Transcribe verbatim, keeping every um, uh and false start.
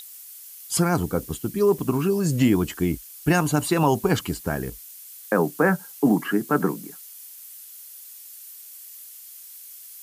Сразу как поступила, подружилась с девочкой. Прям совсем ЛПшки стали. ЛП — лучшие подруги.